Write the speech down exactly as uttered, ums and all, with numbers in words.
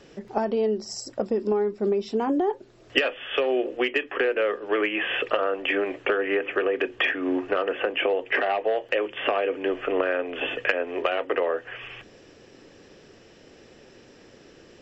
audience a bit more information on that? Yes, so we did put out a release on June thirtieth related to non-essential travel outside of Newfoundland and Labrador.